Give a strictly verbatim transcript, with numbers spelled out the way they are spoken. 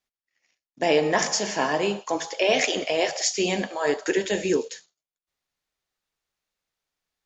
By in nachtsafari komst each yn each te stean mei it grutte wyld.